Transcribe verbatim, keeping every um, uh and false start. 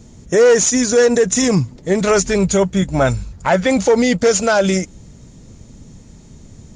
Hey, Sizwe and the team. Interesting topic, man. I think for me personally,